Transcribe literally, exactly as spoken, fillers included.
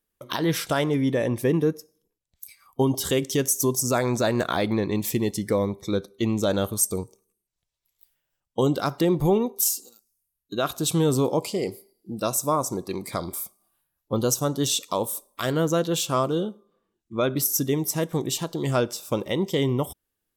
alle Steine wieder entwendet und trägt jetzt sozusagen seinen eigenen Infinity Gauntlet in seiner Rüstung. Und ab dem Punkt dachte ich mir so, okay, das war's mit dem Kampf. Und das fand ich auf einer Seite schade, weil bis zu dem Zeitpunkt, ich hatte mir halt von N K noch